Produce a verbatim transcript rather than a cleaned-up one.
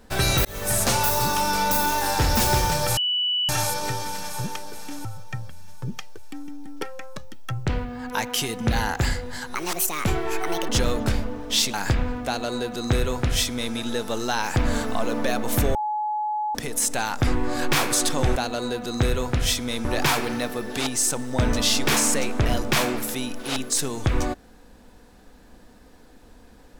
I kid not, I never stop, I make a joke. She I thought I lived a little, she made me live a lot. All the bad before pit stop. I was told that I lived a little, she made me that I would never be someone that she would say L O V E to.